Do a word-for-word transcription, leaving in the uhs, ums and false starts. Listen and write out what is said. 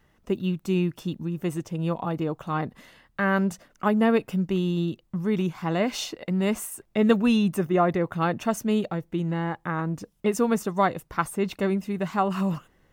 that you do keep revisiting your ideal client. And I know it can be really hellish in this, in the weeds of the ideal client. Trust me, I've been there, and it's almost a rite of passage going through the hellhole.